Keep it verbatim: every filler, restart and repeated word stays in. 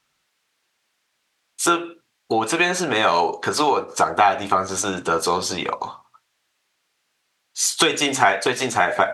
这我这边是没有，可是我长大的地方就是德州是有，最近才最近才发